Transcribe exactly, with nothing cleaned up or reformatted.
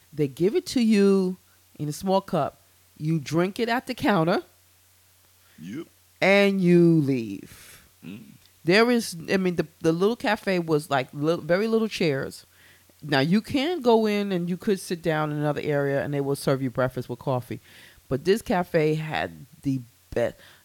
They give it to you in a small cup. You drink it at the counter. Yep. And you leave. Mm. There is, I mean, the, the little cafe was like little, very little chairs. Now, you can go in and you could sit down in another area and they will serve you breakfast with coffee. But this cafe had the best.